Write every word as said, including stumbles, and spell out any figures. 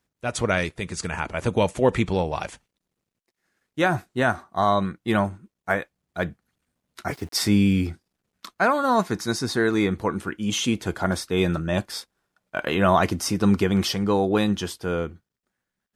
That's what I think is going to happen. I think we'll have four people alive. Yeah, yeah. Um, you know, I, I, I could see. I don't know if it's necessarily important for Ishii to kind of stay in the mix. Uh, you know, I could see them giving Shingo a win just to